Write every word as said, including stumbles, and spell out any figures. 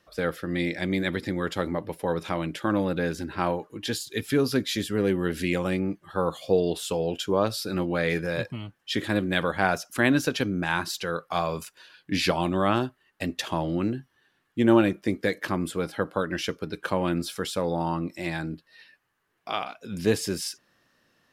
there for me. I mean, everything we were talking about before with how internal it is and how just it feels like she's really revealing her whole soul to us in a way that mm-hmm. she kind of never has. Fran is such a master of genre and tone, you know, and I think that comes with her partnership with the Coens for so long. And uh, this is